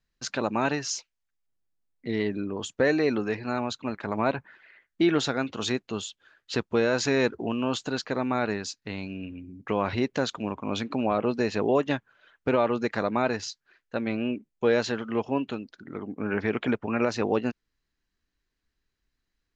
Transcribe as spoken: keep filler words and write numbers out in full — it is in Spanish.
los calamares, eh, los pele, los deje nada más con el calamar y los hagan trocitos. Se puede hacer unos tres calamares en rodajitas, como lo conocen como aros de cebolla, pero aros de calamares. También puede hacerlo junto, ent- lo- me refiero que le pongan la cebolla